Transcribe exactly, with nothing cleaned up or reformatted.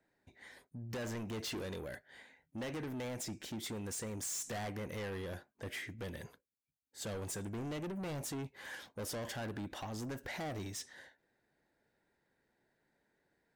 doesn't get you anywhere. Negative Nancy keeps you in the same stagnant area that you've been in. So instead of being negative Nancy, let's all try to be positive Patties.